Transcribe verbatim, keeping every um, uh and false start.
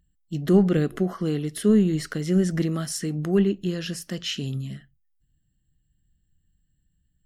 и доброе пухлое лицо ее исказилось гримасой боли и ожесточения.